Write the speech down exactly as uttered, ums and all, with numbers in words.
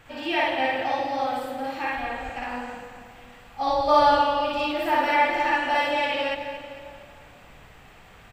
Ujian dari Allah Subhanahu wa Ta'ala. Allah